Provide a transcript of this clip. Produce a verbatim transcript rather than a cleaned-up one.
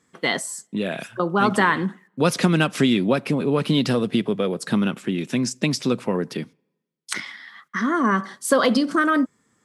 this. Yeah. So well Thank done. You. What's coming up for you? What can what can you tell the people about what's coming up for you? Things things to look forward to. Ah, so I do plan on